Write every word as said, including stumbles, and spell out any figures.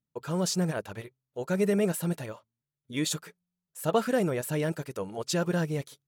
緩和しながら食べる。おかげで目が覚めたよ。夕食、サバフライの野菜あんかけと餅油揚げ焼き。